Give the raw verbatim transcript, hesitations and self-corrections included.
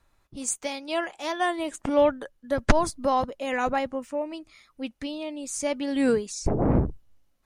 His tenure Allen explored the post-Bob era by performing with pianist Seby Lewis.